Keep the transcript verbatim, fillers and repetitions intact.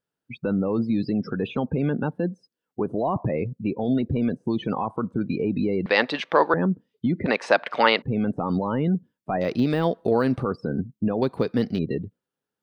than those using traditional payment methods. With LawPay, the only payment solution offered through the A B A Advantage program, you can accept client payments online, via email, or in person. No equipment needed.